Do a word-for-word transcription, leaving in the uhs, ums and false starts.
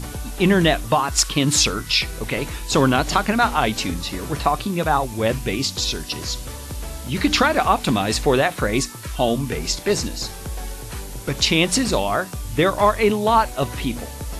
internet bots can search, okay? So we're not talking about iTunes here. We're talking about web-based searches. You could try to optimize for that phrase, home-based business. But chances are there are a lot of people